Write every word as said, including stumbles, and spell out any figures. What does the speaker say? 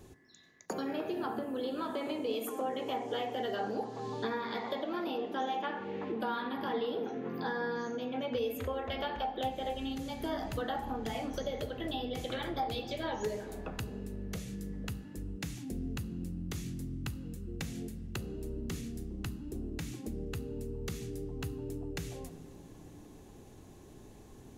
ඔන්න ඉතින් අපි මුලින්ම අපේ මේ බේස් කෝඩ් එක ඇප්ලයි කරගමු. ඇත්තටම nail color එකක් ගන්න කලින් මෙන්න මේ බේස් කෝඩ් එකක් ඇප්ලයි කරගෙන ඉන්න එක ගොඩක් හොඳයි. මොකද එතකොට nail එකට වෙන damage එක අඩු වෙනවා.